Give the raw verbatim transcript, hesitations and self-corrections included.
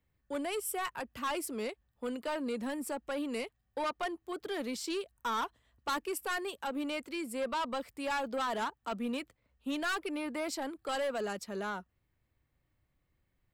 उन्नैस सए अट्ठाइस मे हुनकर निधनसँ पहिने ओ अपन पुत्र ऋषि आ पाकिस्तानी अभिनेत्री जेबा बख्तियार द्वारा अभिनीत हिनाक निर्देशन करय वला छलाह।